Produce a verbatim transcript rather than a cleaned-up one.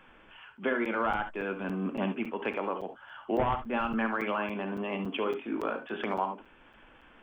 very interactive, and, and people take a little walk down memory lane and, and enjoy to uh, to sing along.